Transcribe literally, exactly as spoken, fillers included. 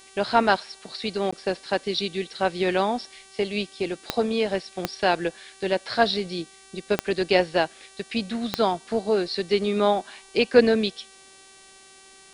Le Hamas poursuit donc sa stratégie d'ultra-violence. C'est lui qui est le premier responsable de la tragédie du peuple de Gaza. Depuis douze ans, pour eux, ce dénuement économique